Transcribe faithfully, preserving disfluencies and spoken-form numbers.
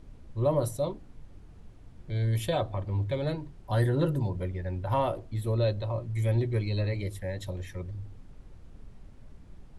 Bulamazsam e, şey yapardım. Muhtemelen ayrılırdım o bölgeden. Daha izole, daha güvenli bölgelere geçmeye çalışırdım.